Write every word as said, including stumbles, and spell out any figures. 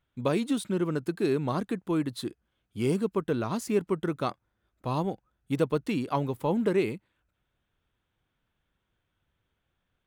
பைஜுஸ் நிறுவனத்துக்கு மார்க்கெட் போயிடுச்சு, ஏகப்பட்ட லாஸ் ஏற்பட்டிருக்காம், பாவம் இத பத்தி அவங்க ஃபவுண்டரே